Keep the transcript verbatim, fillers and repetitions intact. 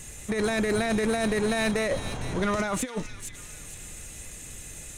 It landed, landed, landed, landed. We're gonna run out of fuel.